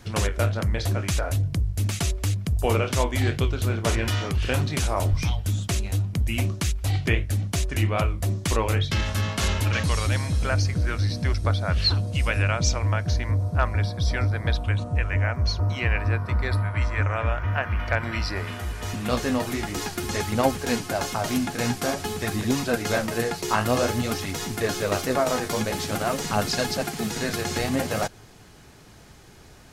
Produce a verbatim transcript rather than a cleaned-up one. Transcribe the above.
novetats amb més qualitat. Podràs gaudir de totes les variants del trance i house, deep, tech, tribal, progressive. Recordarem clàssics dels estius passats i ballaràs al màxim amb les sessions de mescles elegants i energètiques de D J Rada a Nikan D J. No te n'oblidis, de dinou trenta a vint trenta, de dilluns a divendres, Another Music, des de la teva ràdio convencional al cent set punt tres F M de la